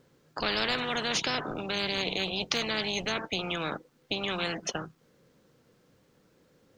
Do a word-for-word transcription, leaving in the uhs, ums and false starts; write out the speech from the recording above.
Kolore mordoxka bere egiten ari da pinua, pinu beltza.